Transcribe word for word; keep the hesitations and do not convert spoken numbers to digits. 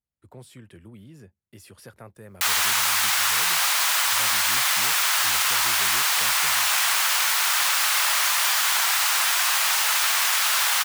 Je consulte Louise et sur certains thèmes abordés dans la vie du mode, rendez-vous sur le cerveau de l'autre point com.